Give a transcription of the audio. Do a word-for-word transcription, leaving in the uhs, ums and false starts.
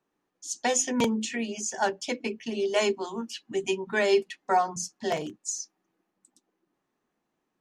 Specimen trees are typically labeled with engraved bronze plates.